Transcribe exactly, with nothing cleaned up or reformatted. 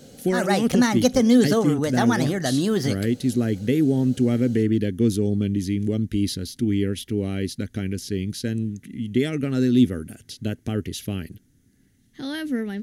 For All right, come on, people, get the news I over with. I want to hear the music. Right? It's like they want to have a baby that goes home and is in one piece, has two ears, two eyes, that kind of things, and they are going to deliver that. That part is fine. However, my